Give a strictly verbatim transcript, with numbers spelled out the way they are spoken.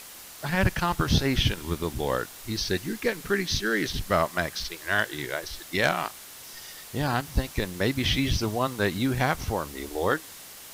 I had a conversation with the Lord. He said, "You're getting pretty serious about Maxine, aren't you?" I said, "Yeah. Yeah, I'm thinking maybe she's the one that you have for me, Lord."